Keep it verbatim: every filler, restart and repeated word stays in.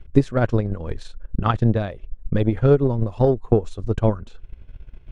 This rattling noise, night and day, may be heard along the whole course of the torrent.